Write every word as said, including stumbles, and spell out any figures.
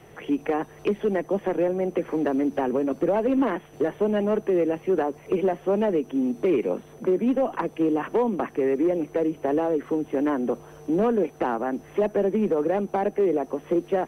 es una cosa realmente fundamental. Bueno, pero además la zona norte de la ciudad es la zona de quinteros. Debido a que las bombas que debían estar instaladas y funcionando no lo estaban, se ha perdido gran parte de la cosecha